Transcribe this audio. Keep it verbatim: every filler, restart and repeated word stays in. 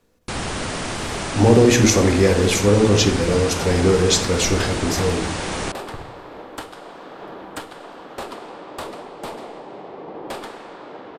Moro y sus familiares fueron considerados traidores tras su ejecución.